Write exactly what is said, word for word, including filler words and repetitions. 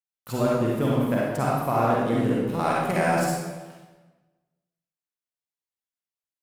Collectively Film Effect Top five at the end of the podcast.